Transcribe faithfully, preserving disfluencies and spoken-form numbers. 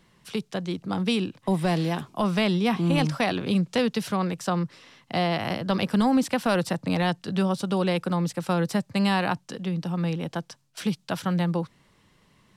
flytta dit man vill. Och välja. Och välja mm. helt själv. Inte utifrån liksom, eh, de ekonomiska förutsättningarna. Att du har så dåliga ekonomiska förutsättningar att du inte har möjlighet att flytta från den bostaden.